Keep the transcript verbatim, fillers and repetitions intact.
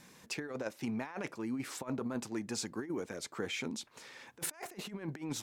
material that thematically we fundamentally disagree with as Christians. The fact that human beings